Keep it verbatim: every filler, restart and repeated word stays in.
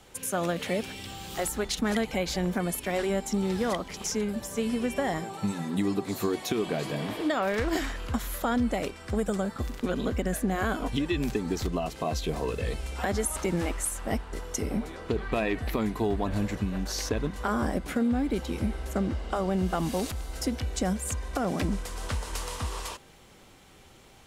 solo trip. I switched my location from Australia to New York to see who was there. Hmm, you were looking for a tour guide then? No, a fun date with a local. But look at us now. You didn't think this would last past your holiday? I just didn't expect it to. But by phone call one hundred seven? I promoted you from Owen Bumble to just Owen.